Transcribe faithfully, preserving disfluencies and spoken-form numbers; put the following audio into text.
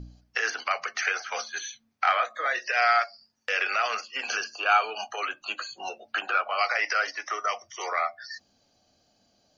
eZimbabwe Defence Forces havasi vaita renounce interest yavo mupolitics mukupindira kwavakaita vachitoda kudzora